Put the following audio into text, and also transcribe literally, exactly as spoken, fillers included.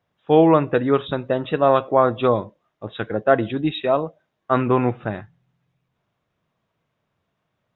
Fou l'anterior sentència de la qual jo, el secretari judicial, en dono fe.